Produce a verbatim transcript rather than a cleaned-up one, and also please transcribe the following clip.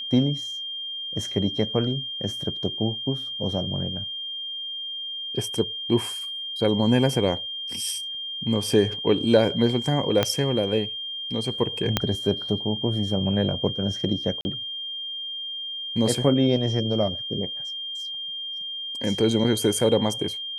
Dactylis, Escherichia coli, Streptococcus o Salmonella. Estrep- Uf, salmonela será. No sé. O la, me sueltan o la C o la D. No sé por qué. Entre Streptococcus y Salmonella, porque no Escherichia coli. No E. sé. coli viene siendo la bacteria casa. Entonces yo no sé, usted sabrá más de eso.